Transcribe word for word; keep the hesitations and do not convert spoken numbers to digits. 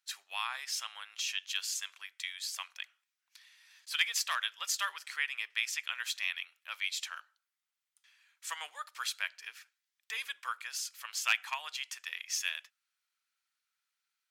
to why someone should just simply do something. So to get started, let's start with creating a basic understanding of each term. From a work perspective, David Burkus from Psychology Today said,